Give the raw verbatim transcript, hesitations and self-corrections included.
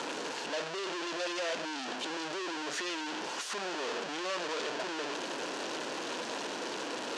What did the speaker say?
labbeji liberiyaɗi imi joni no feewi fungo yongo e kulle